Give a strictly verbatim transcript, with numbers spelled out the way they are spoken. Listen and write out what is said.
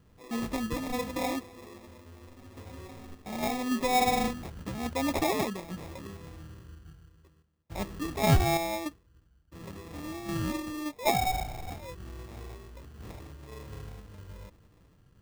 And you can bring it over there. And uh, we're gonna play it then. Let's do that.